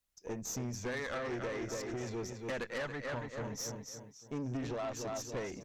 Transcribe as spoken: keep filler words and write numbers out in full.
And since very early days, Chris was at every conference in visual asset space.